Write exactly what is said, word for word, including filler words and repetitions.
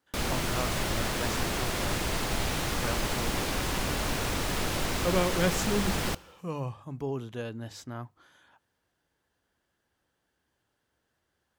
About wrestling. Oh, I'm bored of doing this now.